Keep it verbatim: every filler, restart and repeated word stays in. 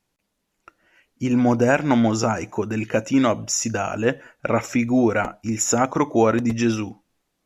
Il moderno mosaico del catino absidale raffigura il Sacro Cuore di Gesù.